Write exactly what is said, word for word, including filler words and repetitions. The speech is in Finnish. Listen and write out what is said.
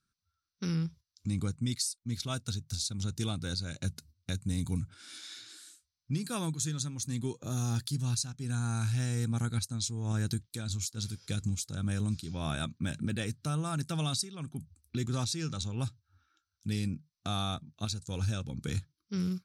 Mm. Niin kuin, että miksi, miksi laittaisitte se semmoiseen tilanteeseen, että, että niin kuin, niin kauan kuin siinä on semmoista niin kuin, äh, kivaa säpinää, hei mä rakastan sua ja tykkään susta ja sä tykkäät musta ja meillä on kivaa ja me, me deittaillaan, niin tavallaan silloin kun liikutaan sillä tasolla, niin äh, asiat voi olla helpompia. Mm.